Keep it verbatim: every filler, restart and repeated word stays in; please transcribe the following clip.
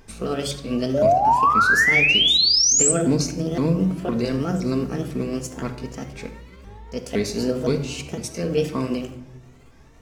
flourished in the North African societies. They were mostly known for their Muslim-influenced architecture, the traces of which can still be found in